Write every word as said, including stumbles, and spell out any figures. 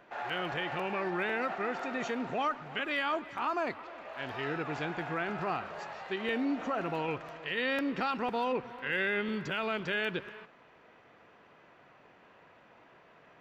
They'll take home a rare first edition Quark Video comic. And here to present the grand prize, the incredible, incomparable, intalented